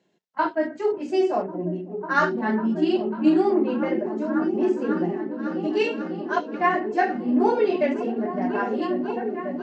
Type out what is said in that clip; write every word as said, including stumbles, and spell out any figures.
अब बच्चों इसे सॉल्व करेंगे। आप ध्यान दीजिए, डिनोमिनेटर बच्चों हमने सेम बनाया, ठीक है। अब बेटा जब डिनोमिनेटर सेम बन जाता है